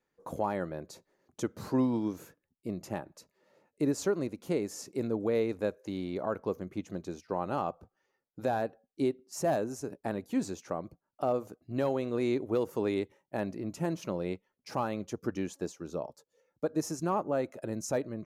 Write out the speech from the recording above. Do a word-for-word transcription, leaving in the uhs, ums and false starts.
requirement to prove intent. It is certainly the case in the way that the article of impeachment is drawn up that it says and accuses Trump of knowingly, willfully, and intentionally trying to produce this result. But this is not like an incitement